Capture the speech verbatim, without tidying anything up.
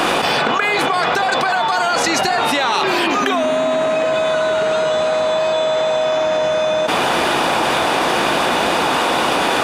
Mismo actor, pero para la asistencia. ¡Gol!